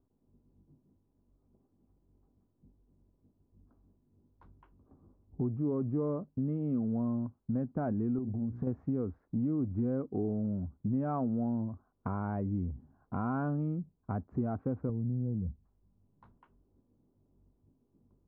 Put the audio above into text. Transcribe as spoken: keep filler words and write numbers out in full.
Ojú ọjọ́ ní ìwọ̀n mẹ́tàlélógún Celsius yóò jẹ́ oòrùn ní àwọn ààyè àárín àti afẹ́fẹ́ onírẹ̀lẹ̀.